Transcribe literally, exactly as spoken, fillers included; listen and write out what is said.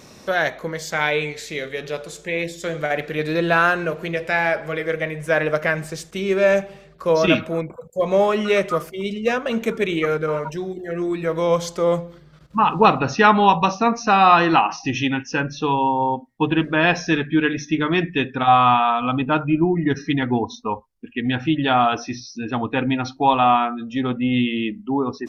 Cioè, come sai, sì, ho viaggiato spesso in vari periodi dell'anno, quindi a te volevi organizzare le vacanze estive con Sì, appunto tua moglie, tua figlia, ma in che periodo? Giugno, luglio, agosto? ma guarda, siamo abbastanza elastici, nel senso potrebbe essere più realisticamente tra la metà di luglio e fine agosto, perché mia figlia si, diciamo, termina scuola nel giro di due o, se-